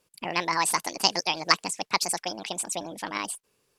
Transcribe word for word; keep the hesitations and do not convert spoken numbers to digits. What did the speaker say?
I remember how I sat on the table during the blackness with patches of green and crimson swinging before my eyes.